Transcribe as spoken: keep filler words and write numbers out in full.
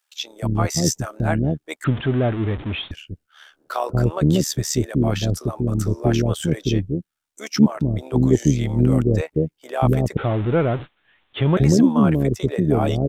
için yapay sistemler ve kültürler üretmiştir. Kalkınma kisvesiyle başlatılan batılılaşma süreci, üç Mart bin dokuz yüz yirmi dört'te hilafeti kaldırarak Kemalizm marifetiyle laik